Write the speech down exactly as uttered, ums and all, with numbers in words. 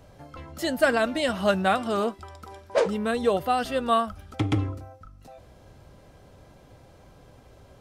现在蓝变很难喝，你们有发现吗？